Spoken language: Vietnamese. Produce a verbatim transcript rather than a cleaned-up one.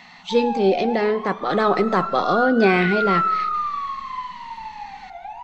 Gym thì em đang tập ở đâu? Em tập ở nhà hay là